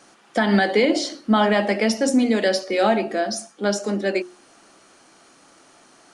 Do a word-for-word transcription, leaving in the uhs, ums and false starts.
Tanmateix, malgrat aquestes millores teòriques, les contradiccions